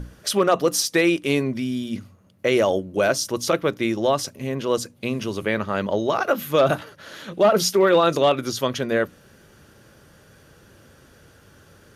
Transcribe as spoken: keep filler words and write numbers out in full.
Next one up, let's stay in the A L West. Let's talk about the Los Angeles Angels of Anaheim. A lot of, uh, a lot of storylines, a lot of dysfunction there.